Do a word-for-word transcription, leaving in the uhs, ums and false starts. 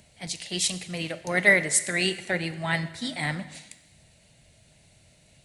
Education Committee to order. It is three thirty-one p m